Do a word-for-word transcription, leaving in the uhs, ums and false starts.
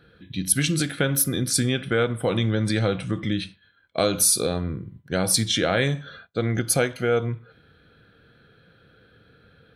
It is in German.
die Zwischensequenzen inszeniert werden, vor allen Dingen, wenn sie halt wirklich als ähm, ja, C G I dann gezeigt werden.